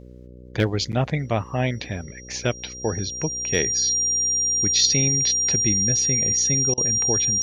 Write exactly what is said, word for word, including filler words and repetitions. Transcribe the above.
There was nothing behind him except for his bookcase, which seemed to be missing a single important